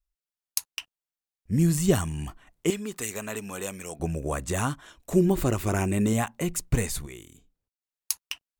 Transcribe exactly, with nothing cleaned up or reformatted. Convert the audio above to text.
Museum emita igana rimwe rĩa mĩrongo mũgwanja kuma barabara nene ya Expressway.